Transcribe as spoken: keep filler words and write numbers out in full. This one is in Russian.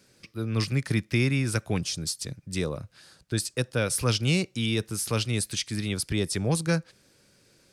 нужны критерии законченности дела. То есть это сложнее, и это сложнее с точки зрения восприятия мозга.